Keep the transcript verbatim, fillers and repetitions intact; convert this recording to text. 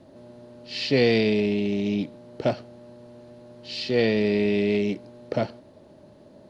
shape, shape.